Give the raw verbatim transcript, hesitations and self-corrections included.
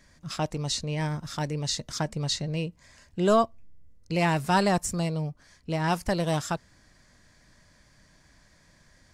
אחת עם השנייה, אחת עם, הש... אחת עם השני. לא לאהבה לעצמנו, לאהבת לרעך.